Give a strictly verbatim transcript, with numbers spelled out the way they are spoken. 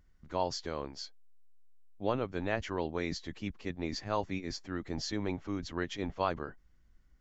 Gallstones. One of the natural ways to keep kidneys healthy is through consuming foods rich in fiber.